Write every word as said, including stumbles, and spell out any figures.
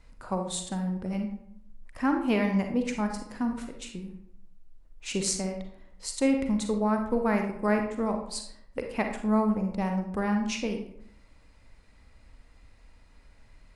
"Coldstone, Ben, come here and let me try to comfort you," she said, stooping to wipe away the great drops that kept rolling down the brown cheek.